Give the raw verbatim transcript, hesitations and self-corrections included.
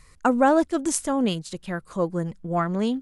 A relic of the Stone Age, declared Coghlan warmly.